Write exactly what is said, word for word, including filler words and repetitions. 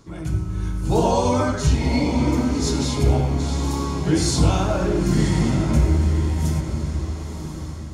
For Jesus walks beside me.